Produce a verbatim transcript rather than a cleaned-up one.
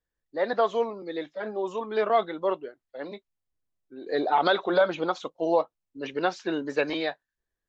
لان ده ظلم للفن وظلم للراجل برضه، يعني فاهمني. الاعمال كلها مش بنفس القوه، مش بنفس الميزانيه،